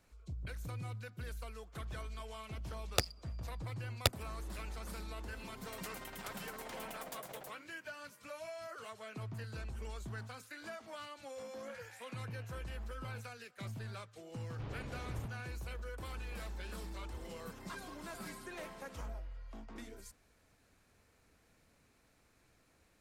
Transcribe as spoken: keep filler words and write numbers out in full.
External the place, I look a girl now wanna trouble. Top of them a class, conscious cell of them a juggle. I feel a woman a pop up on the dance floor. I wind up till them clothes wet and still them want more. So now get ready for rise and liquor still a pour. When dance nice, everybody have to out the door. As soon as we select a drop, beers.